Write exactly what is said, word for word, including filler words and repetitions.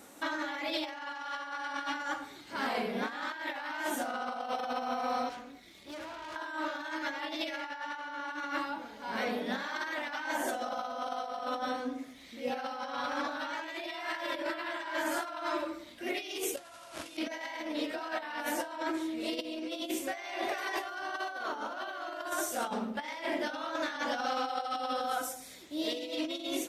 Son perdonados y mis